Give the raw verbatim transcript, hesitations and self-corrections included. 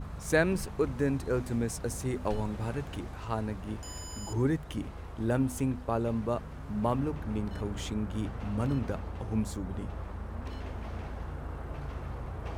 ꯁꯦꯝꯁ ꯎꯗ ꯗꯤꯟ ꯏꯜꯇꯨꯠꯃꯤꯁ ꯑꯁꯤ ꯑꯋꯥꯡ ꯚꯥꯔꯠꯀꯤ ꯍꯥꯟꯅꯒꯤ ꯘꯨꯔꯤꯗꯀꯤ ꯂꯝꯁꯤꯡ ꯄꯥꯜꯂꯝꯕ ꯃꯥꯝꯂꯨꯛ ꯅꯤꯡꯊꯧꯁꯤꯡꯒꯤ ꯃꯅꯨꯡꯗ ꯑꯍꯨꯝꯁꯨꯕꯅꯤ꯫